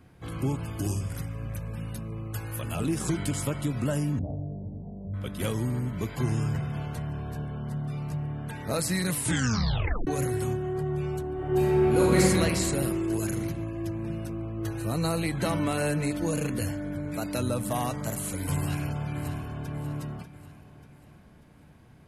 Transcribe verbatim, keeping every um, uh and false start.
ook oor. Van al die goeders wat jou bly maak, wat jou bekoor. As hier 'n vuur oor, Louis Lyse oor. Van al die damme in die oorde, wat hulle water verloor.